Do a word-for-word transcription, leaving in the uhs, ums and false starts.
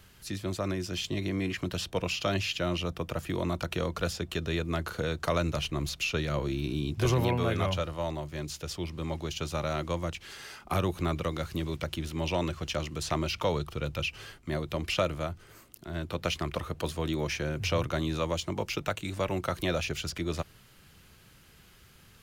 związanej ze śniegiem mieliśmy też sporo szczęścia, że to trafiło na takie okresy, kiedy jednak kalendarz nam sprzyjał i, i te dni były na czerwono, więc te służby mogły jeszcze zareagować, a ruch na drogach nie był taki wzmożony, chociażby same szkoły, które też miały tą przerwę. To też nam trochę pozwoliło się przeorganizować, no bo przy takich warunkach nie da się wszystkiego za